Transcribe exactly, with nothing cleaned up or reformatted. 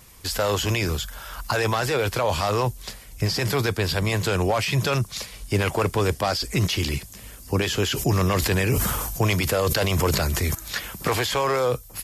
Estados Unidos, además de haber trabajado en centros de pensamiento en Washington y en el Cuerpo de Paz en Chile. Por eso es un honor tener un invitado tan importante. Profesor